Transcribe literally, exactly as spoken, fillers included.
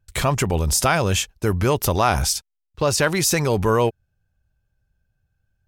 Comfortable and stylish, they're built to last. Plus, every single Burrow